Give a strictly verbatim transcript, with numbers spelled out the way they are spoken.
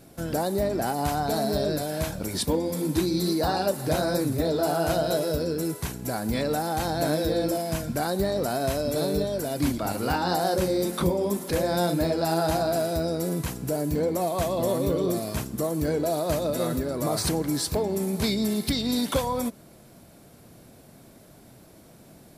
Daniela, Daniela, rispondi a Daniela. Daniela, Daniela, Daniela, Daniela, di parlare con te Anela. Daniela, Daniela, Daniela, Daniela, ma se non rispondi ti con